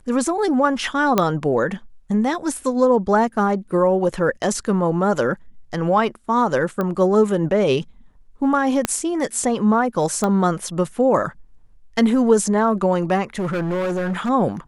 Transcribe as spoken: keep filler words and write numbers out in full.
There was only one child on board, and that was the little black-eyed girl with her Eskimo mother and white father from Golovin Bay, whom I had seen at Saint Michael some months before, and who was now going back to her northern home.